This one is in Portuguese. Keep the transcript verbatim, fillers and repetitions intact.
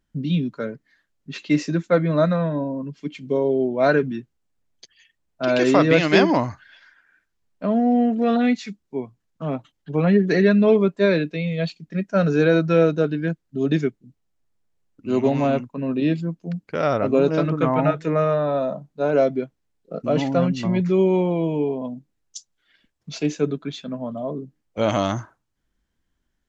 Fabinho, cara. Esqueci do Fabinho lá no, no futebol árabe. O que que é Aí eu Fabinho acho que ele mesmo? é um volante, pô. Ó, o volante, ele é novo até, ele tem acho que trinta anos. Ele é da, da Liver- do Liverpool. Jogou uma Hum, época no Liverpool. cara, não Agora tá no lembro não. campeonato lá da Arábia. Acho que Não tá no lembro time não. do. Não sei se é do Cristiano Ronaldo. Aham.